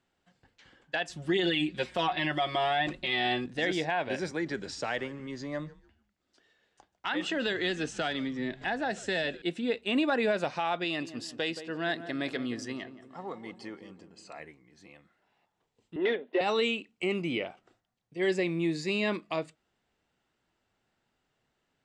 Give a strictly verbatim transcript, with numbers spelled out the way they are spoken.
That's really the thought entered my mind, and there this, you have it. Does this lead to the Sighting Museum? I'm sure there is a sighting museum. As I said, if you anybody who has a hobby and some space to rent can make a museum. I want me to into the sighting museum. New Delhi, India. There is a museum of